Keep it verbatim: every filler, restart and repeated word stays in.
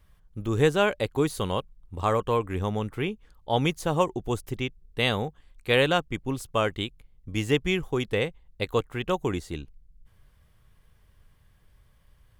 দুহেজাৰ একৈশ চনত ভাৰতৰ গৃহমন্ত্ৰী অমিত শ্বাহৰ উপস্থিতিত তেওঁ কেৰালা পিপলছ পাৰ্টিক বিজেপিৰ সৈতে একত্ৰিত কৰিছিল।